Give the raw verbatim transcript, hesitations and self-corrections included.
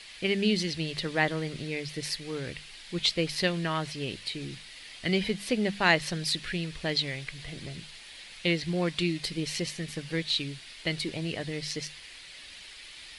It amuses me to rattle in ears this word, which they so nauseate to, and if it signifies some supreme pleasure and contentment, it is more due to the assistance of virtue than to any other assistance.